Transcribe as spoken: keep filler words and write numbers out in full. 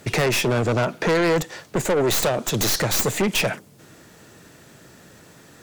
education over that period before we start to discuss the future.